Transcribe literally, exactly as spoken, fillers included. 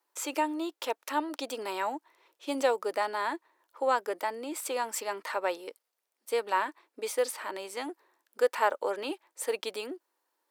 सिगांनि खेबथाम गिदिंनायाव, हिनजाव गोदाना हौवा गोदाननि सिगां सिगां थाबायो, जेब्ला बिसोर सानैजों गोथार अरनि सोरगिदिं